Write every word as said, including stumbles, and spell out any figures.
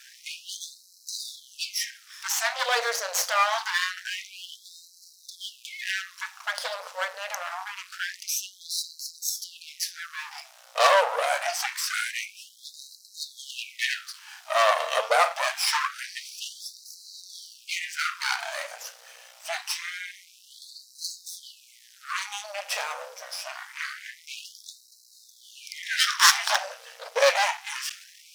Simulators installed and the curriculum coordinator are already practicing. All right, that's exciting. Uh, about that shortly. Yes, I'm going to ask. Since you're bringing the challenges, sir, that is